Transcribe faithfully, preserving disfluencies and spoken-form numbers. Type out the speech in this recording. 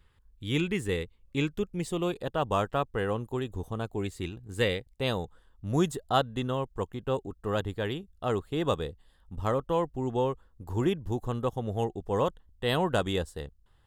য়িল্ডিজে ইলটুটমিছলৈ এটা বাৰ্তা প্ৰেৰণ কৰি ঘোষণা কৰিছিল যে তেওঁ মুইজ্জ আদ-দ্বীনৰ প্ৰকৃত উত্তৰাধিকাৰী আৰু সেইবাবে ভাৰতৰ পূৰ্বৰ ঘুৰিদ ভূখণ্ডসমূহৰ ওপৰত তেওঁৰ দাবী আছে।